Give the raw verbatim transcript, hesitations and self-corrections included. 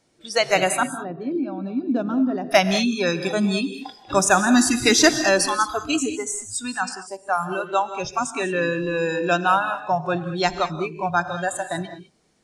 plus intéressant pour la ville. Et on a eu une demande de la famille euh, Grenier concernant M. Féchette. Euh, son entreprise était située dans ce secteur-là. Donc, je pense que le, le, l'honneur qu'on va lui accorder, qu'on va accorder à sa famille,